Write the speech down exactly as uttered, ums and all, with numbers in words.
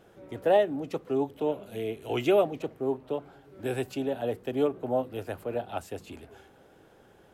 que traen muchos productos eh, o llevan muchos productos desde Chile al exterior como desde afuera hacia Chile.